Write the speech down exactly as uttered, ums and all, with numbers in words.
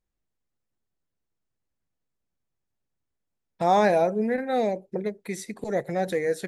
हाँ यार, उन्हें ना मतलब किसी को रखना चाहिए, ऐसे